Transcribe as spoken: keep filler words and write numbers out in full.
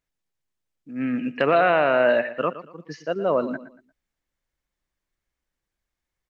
مم. انت بقى احترفت كرة السلة ولا؟